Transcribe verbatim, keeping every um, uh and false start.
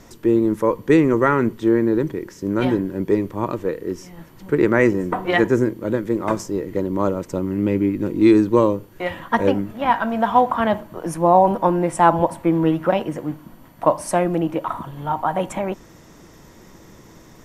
Being involved, being around during the Olympics in London yeah. and being part of it is yeah. it's pretty amazing. Yeah. It doesn't. I don't think I'll see it again in my lifetime, and maybe not you as well. Yeah, I um, think. Yeah, I mean the whole kind of as well on, on this album. What's been really great is that we've got so many. Oh, I love. Are they Terry?